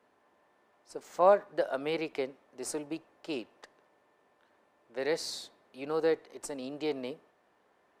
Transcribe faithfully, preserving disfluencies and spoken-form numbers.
So, for the American this will be Kate, whereas you know that it is an Indian name.